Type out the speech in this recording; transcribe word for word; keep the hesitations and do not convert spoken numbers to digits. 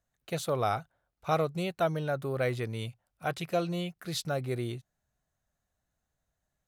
केशलआ भारतनि तामिलनाडु रायजोनि आथिखालनि कृष्णागिरी